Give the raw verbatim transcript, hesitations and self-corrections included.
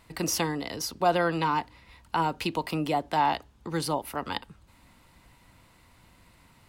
The concern is whether or not uh, people can get that result from it.